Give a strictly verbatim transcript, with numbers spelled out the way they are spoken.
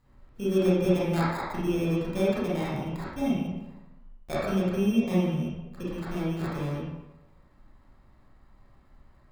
Tidak tidak nak tidak tidak tidak lagi tapi tak kena beli lagi kita kena lagi.